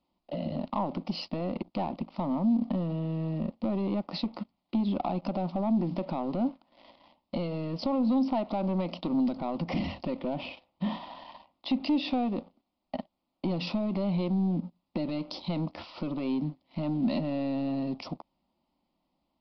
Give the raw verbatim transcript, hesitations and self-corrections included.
E, aldık işte geldik falan. E, böyle yaklaşık bir ay kadar falan bizde kaldı. E, sonra biz onu sahiplendirmek durumunda kaldık tekrar. Çünkü şöyle ya şöyle hem bebek hem kısır değil hem e, çok